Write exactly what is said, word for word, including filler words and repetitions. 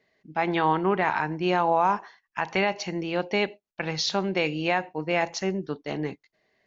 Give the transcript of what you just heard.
Baino onura handiagoa ateratzen diote presondegia kudeatzen dutenek.